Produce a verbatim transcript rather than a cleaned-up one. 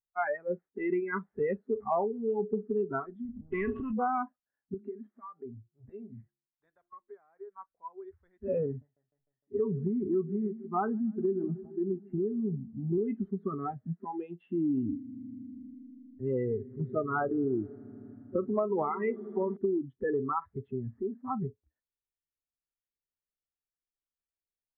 para elas terem acesso a uma oportunidade dentro da, do que eles sabem, entende? Dentro da própria área na qual ele foi retirado. É. Eu vi, eu vi várias empresas demitindo muitos funcionários, principalmente é, funcionários tanto manuais quanto de telemarketing, assim, sabe?